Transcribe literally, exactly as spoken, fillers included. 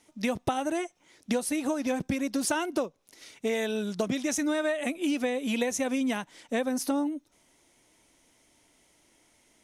Dios Padre, Dios Hijo y Dios Espíritu Santo. El dos mil diecinueve en I V E, Iglesia Viña, Evanston,